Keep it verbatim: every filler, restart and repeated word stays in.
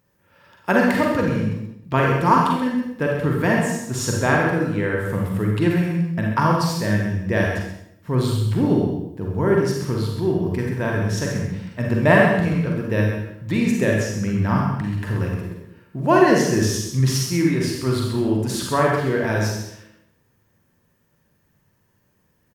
unaccompanied by a document that prevents the sabbatical year from forgiving an outstanding debt. Prosbul, the word is prosbul, we'll get to that in a second, and demand payment of the debt, these debts may not be collected. What is this mysterious prosbul described here as